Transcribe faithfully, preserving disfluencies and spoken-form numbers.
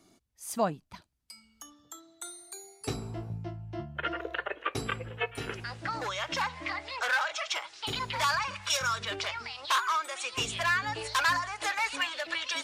svojita. Ujoče, rođače, daleki rođače, pa onda si ti stranac, a maladice ne smiju da pričaju